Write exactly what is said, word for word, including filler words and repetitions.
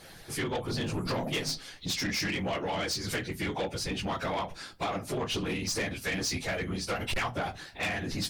The field goal percentage will drop. Yes, his true shooting might rise, his effective field goal percentage might go up, but unfortunately standard fantasy categories don't count that, and his